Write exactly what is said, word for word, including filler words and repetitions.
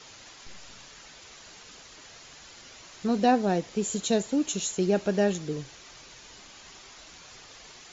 Ну давай, ты сейчас учишься, я подожду.